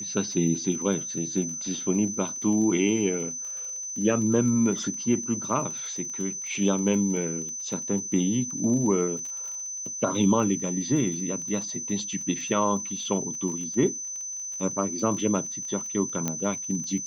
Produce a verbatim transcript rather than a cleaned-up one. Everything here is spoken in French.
Ça, c'est c'est vrai, c'est c'est disponible partout et heu, il y a même ce qui est plus grave, c'est que tu as même, heu, certains pays où, heu, carrément légalisé. Il y a il y a certains stupéfiants qui sont autorisés. Heu, par exemple, j'ai ma petite sœur qui est au Canada qui me dit